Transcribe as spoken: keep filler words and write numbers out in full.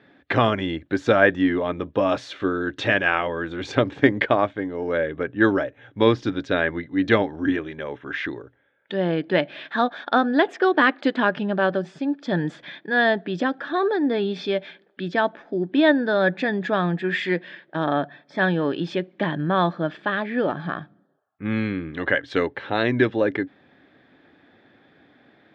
Connie beside you on the bus for ten hours or something, coughing away. But you're right. Most of the time, we, we don't really know for sure. 对对，好，嗯、um, let's go back to talking about those symptoms. 那比较 common 的一些比较普遍的症状就是呃，像有一些感冒和发热哈。Mm, okay, so kind of like a